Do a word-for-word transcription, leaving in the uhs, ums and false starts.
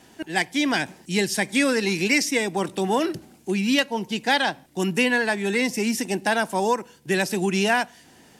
La quema y el saqueo de la iglesia de Puerto Montt, hoy día con qué cara condenan la violencia y dicen que están a favor de la seguridad